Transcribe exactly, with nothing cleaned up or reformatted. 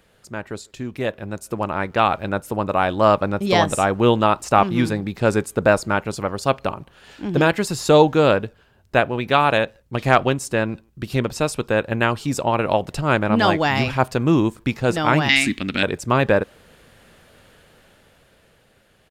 mattress to get, and that's the one I got, and that's the one that I love, and that's yes. the one that I will not stop mm-hmm. using because it's the best mattress I've ever slept on. Mm-hmm. The mattress is so good that when we got it, my cat Winston became obsessed with it, and now he's on it all the time, and I'm no like, way. You have to move because no I way. need to sleep on the bed. It's my bed.